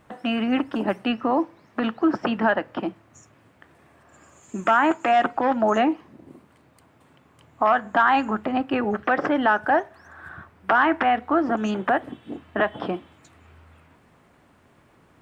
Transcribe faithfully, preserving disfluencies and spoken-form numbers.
अपनी रीढ़ की हड्डी को बिल्कुल सीधा रखें। बाएं पैर को मोड़ें और दाएं घुटने के ऊपर से लाकर बाएं पैर को ज़मीन पर रखें।